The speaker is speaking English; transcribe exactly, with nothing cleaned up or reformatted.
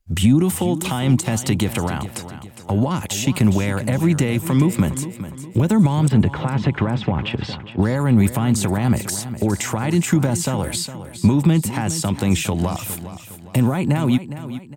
Beautiful, time-tested gift around. A watch she can wear every day for movement. Whether mom's into classic dress watches, rare and refined ceramics, or tried and true bestsellers, Movement has something she'll love. And right now, you